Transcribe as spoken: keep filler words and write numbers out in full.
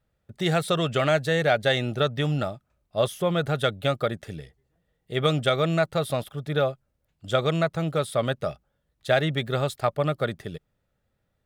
ଇତିହାସରୁ ଜଣାଯାଏ ରାଜା ଇନ୍ଦ୍ରଦ୍ୟୁମ୍ନ ଅଶ୍ୱମେଧ ଯଜ୍ଞ କରିଥିଲେ ଏବଂ ଜଗନ୍ନାଥ ସଂସ୍କୃତିର ଜଗନ୍ନାଥଙ୍କ ସମେତ ଚାରି ବିଗ୍ରହ ସ୍ଥାପନ କରିଥିଲେ ।